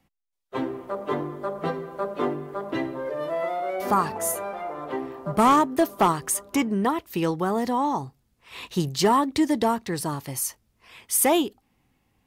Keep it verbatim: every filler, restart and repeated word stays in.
Fox. Bob the fox did not feel well at all. He jogged to the doctor's office. "Say,